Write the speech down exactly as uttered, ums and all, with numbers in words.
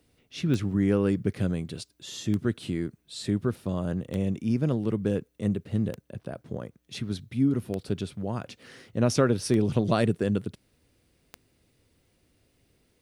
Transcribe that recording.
she was really becoming just super cute, super fun, and even a little bit independent at that point. She was beautiful to just watch. And I started to see a little light at the end of the